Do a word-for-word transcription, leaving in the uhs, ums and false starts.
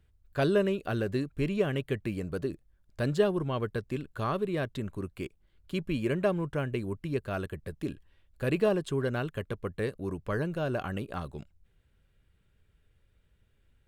கல்லணை அல்லது பெரிய அணைக்கட்டு என்பது தஞ்சாவூர் மாவட்டத்தில் காவிரி ஆற்றின் குறுக்கே கிபி இரண்டாம் நூற்றாண்டை ஒட்டிய காலகட்டத்தில் கரிகால சோழனால் கட்டப்பட்ட ஒரு பழங்கால அணை ஆகும்.